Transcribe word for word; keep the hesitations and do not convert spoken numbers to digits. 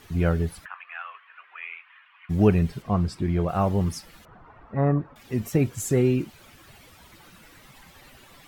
the artists coming out in a way wouldn't on the studio albums. And it's safe to say